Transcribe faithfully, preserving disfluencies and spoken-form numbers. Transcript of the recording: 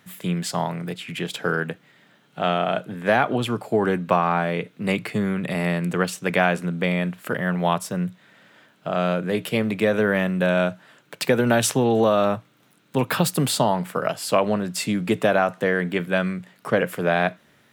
theme song that you just heard, uh, that was recorded by Nate Kuhn and the rest of the guys in the band for Aaron Watson. Uh, they came together and uh, put together a nice little uh, little custom song for us. So I wanted to get that out there and give them credit for that.